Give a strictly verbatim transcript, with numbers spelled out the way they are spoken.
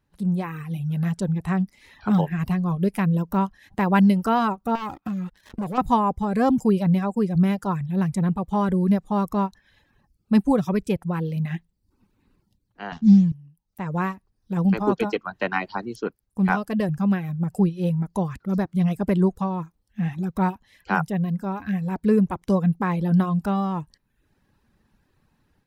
กินยาอะไรเงี้ยนะจนกระทั่งหาทางออกด้วยกันแล้วก็แต่วันหนึ่งก็ก็บอกว่าพอพอเริ่มคุยกันเนี่ยเขาคุยกับแม่ก่อนแล้วหลังจากนั้นพอพ่อรู้เนี่ยพ่อก็ไม่พูดกับเขาไปเจ็ดวันเลยนะอ่าอืมแต่ว่าแล้วคุณพ่อก็เจ็ดวันแต่นายท้ายที่สุดคุณพ่อก็เดินเข้ามามาคุยเองมากอดว่าแบบยังไงก็เป็นลูกพ่ออ่าแล้วก็หลังจากนั้นก็อ่าราบรื่นปรับตัวกันไปแล้วน้องก็